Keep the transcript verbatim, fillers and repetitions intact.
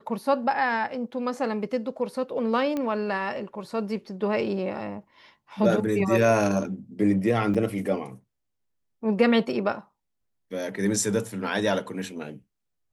كورسات بقى، انتوا مثلا بتدوا كورسات اونلاين ولا الكورسات دي بتدوها ايه، آه، لا، حضوري ولا؟ بنديها بنديها عندنا في الجامعة. جامعة ايه بقى؟ في أكاديمية السادات في المعادي على كورنيش المعادي.